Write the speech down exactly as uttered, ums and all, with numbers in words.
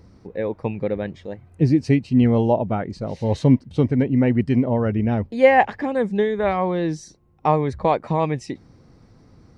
it'll come good eventually. Is it teaching you a lot about yourself, or some, something that you maybe didn't already know? Yeah, I kind of knew that I was I was quite calm in